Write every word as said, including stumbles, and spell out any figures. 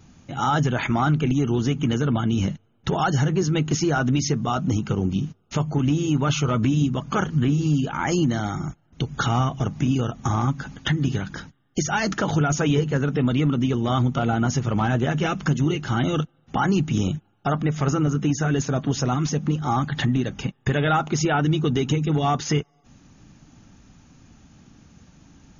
आज रहमान के लिए रोजे की नजर मानी है तो आज हरगिज मैं किसी आदमी से बात नहीं करूंगी। फकुली वशरबी वकर्री आइना, तो खा और पी और आंख ठंडी रख। इस आयत का खुलासा यह है कि हजरत मरियम रदियल्लाहु ताला अन्हा से फरमाया गया कि आप खजूरें खाएं और पानी पिएं और अपने फर्जंद हजरत ईसा अलैहिस्सलाम से अपनी आंख ठंडी रखें। फिर अगर आप किसी आदमी को देखें कि वो आपसे